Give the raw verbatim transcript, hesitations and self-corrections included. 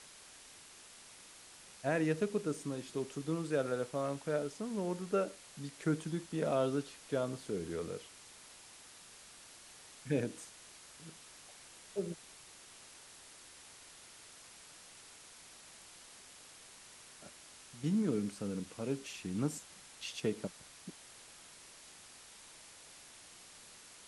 Eğer yatak odasına işte oturduğunuz yerlere falan koyarsanız orada da bir kötülük, bir arıza çıkacağını söylüyorlar. Evet. Bilmiyorum, sanırım para çiçeği. Nasıl çiçek?